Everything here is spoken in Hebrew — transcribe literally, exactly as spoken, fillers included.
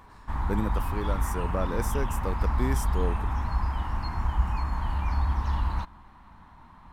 בין אם אתה פרילנסר, בעל עסק, סטארט-אפיסט או